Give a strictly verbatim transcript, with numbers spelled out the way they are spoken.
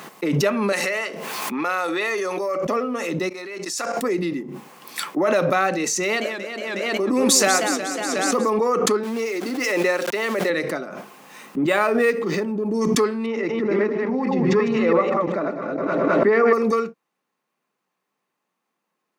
e jamma he ma weeyo ngo tolno e degereji sappo e ɗiɗi waɗa baade seeɗa ko ɗum saabi soɓo ngo tolni e ɗiɗi e nder temedere kala njaawe ko hendu ndu tolni e kilométre uji joyi e waktu kala peewol ngol